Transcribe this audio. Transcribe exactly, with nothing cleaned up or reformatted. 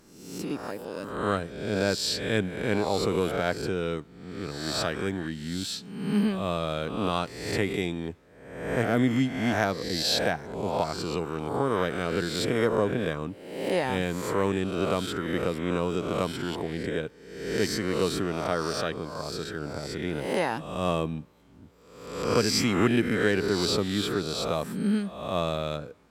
like that. Right. That's and and it also goes back to, you know, recycling, reuse, mm-hmm. uh, not taking. I mean, we, we have a stack of boxes over in the corner right now that are just going to get broken down yeah. and thrown into the dumpster because we know that the dumpster is going to get, basically goes through an entire recycling process here in Pasadena. Yeah. Um, but it's the, wouldn't it be great if there was some use for this stuff? Mm-hmm. Uh,